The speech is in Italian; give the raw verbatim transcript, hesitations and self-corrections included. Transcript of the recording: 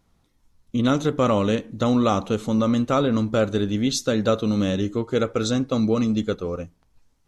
In altre parole, da un lato è fondamentale non perdere di vista il dato numerico che rappresenta un buon indicatore.